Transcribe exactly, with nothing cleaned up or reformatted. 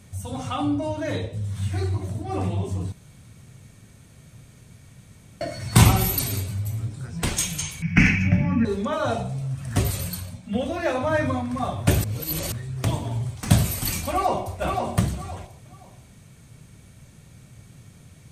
その反動で結構ここまで戻すんです。まだ戻り甘いまんまこれを